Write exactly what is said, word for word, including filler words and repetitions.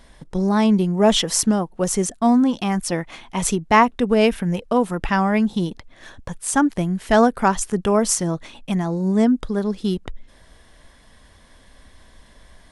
A blinding rush of smoke was his only answer as he backed away from the overpowering heat, but something fell across the door sill in a limp little heap.